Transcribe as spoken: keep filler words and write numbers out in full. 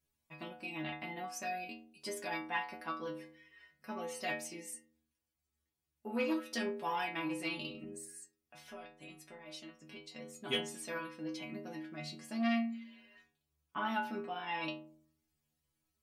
like looking at it, and also just going back a couple of couple of steps is we often buy magazines for the inspiration of the pictures, not yep. necessarily for the technical information, because I know I often buy